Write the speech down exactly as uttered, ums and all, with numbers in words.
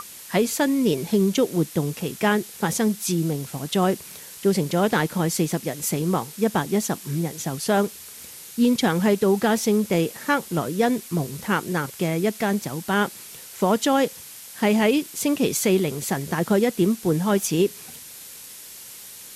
喺新年慶祝活動期間發生致命火災，造成咗大概四十人死亡，一百一十五人受傷。現場係度假勝地克萊恩蒙塔納嘅一間酒吧，火災係喺星期四凌晨大概一點半開始。